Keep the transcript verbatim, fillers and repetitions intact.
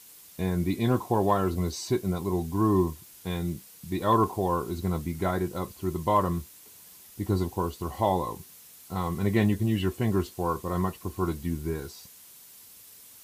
and the inner core wire is going to sit in that little groove, and the outer core is going to be guided up through the bottom because, of course, they're hollow. Um, and again, you can use your fingers for it, but I much prefer to do this.